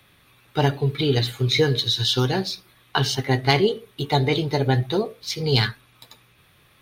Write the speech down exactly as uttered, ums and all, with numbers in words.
Per a complir les funcions assessores, el secretari i també l'interventor si n'hi ha.